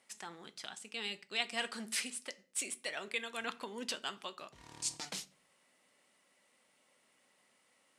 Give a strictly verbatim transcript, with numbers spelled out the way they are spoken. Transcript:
gusta mucho, así que me voy a quedar con Twisted Sister, aunque no conozco mucho tampoco.